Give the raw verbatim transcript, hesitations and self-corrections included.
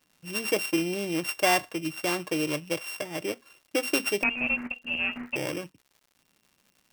Mise a pulmini scarpe di fianco dell'avversario e fece cielo.